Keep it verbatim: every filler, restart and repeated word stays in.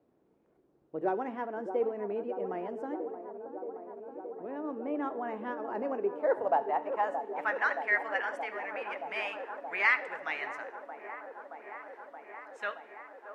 Well, do I want to have an unstable intermediate in my enzyme? Well, may not want to have, I may want to be careful about that, because if I'm not careful, that unstable intermediate may react with my enzyme. So